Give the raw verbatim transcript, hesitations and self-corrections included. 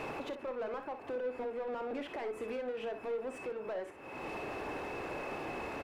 o problemach, o których mówią nam mieszkańcy. Wiemy, że w województwie lubelskim